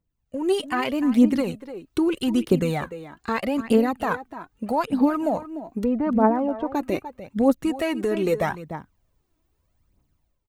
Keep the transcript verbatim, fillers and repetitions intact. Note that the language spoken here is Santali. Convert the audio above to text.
ᱩᱱᱤ ᱟᱡᱨᱮᱱ ᱜᱤᱫᱽᱨᱟᱹᱭ ᱛᱩᱞ ᱤᱫᱤ ᱠᱮᱫᱮᱭᱟ᱾ ᱟᱡᱨᱮᱱ ᱮᱨᱟᱛᱟᱜ ᱜᱚᱡ ᱦᱚᱲᱢᱚ ᱵᱤᱫᱟᱹ ᱵᱟᱲᱟᱭ ᱚᱪᱚ ᱠᱟᱛᱮ ᱵᱚᱥᱛᱤ ᱛᱮᱭ ᱫᱟᱹᱲ ᱞᱮᱫᱟ᱾